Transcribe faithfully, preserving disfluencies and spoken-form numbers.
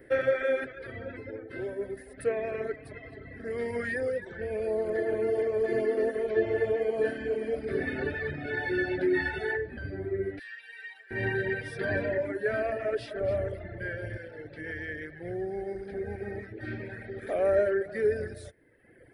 افتاد روی سایه‌شم نمیمون هرگز